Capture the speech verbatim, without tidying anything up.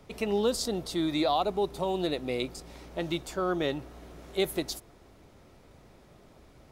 It can listen to the audible tone that it makes and determine if it's